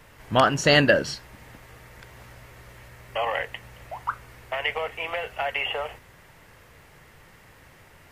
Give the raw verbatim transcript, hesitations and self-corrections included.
Martin Sanders. Alright. And you got email I D, sir?